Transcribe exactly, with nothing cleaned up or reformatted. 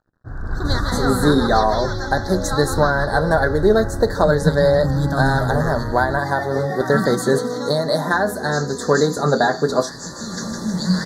Z, y'all. I picked this one. I don't know. I really liked the colors of it. Um, I don't know. Why not have them with their faces? And it has um, the tour dates on the back, which I'll